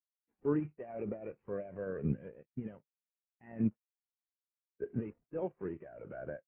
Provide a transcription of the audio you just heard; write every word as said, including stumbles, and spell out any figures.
freaked out about it forever, and you know, and they still freak out about it.